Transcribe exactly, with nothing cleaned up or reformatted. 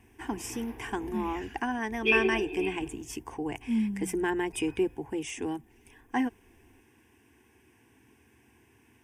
好心疼哦啊！那个妈妈也跟着孩子一起哭哎，嗯、可是妈妈绝对不会说，哎呦。